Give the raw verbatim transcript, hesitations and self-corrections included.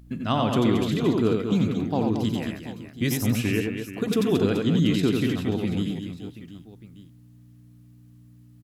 南澳洲有六个病毒暴露地点。与此同时，昆州录得一例社区传播病例。